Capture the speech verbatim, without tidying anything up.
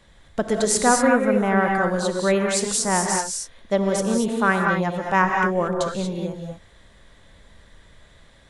But the discovery of America was a greater success than was any finding of a back door to India.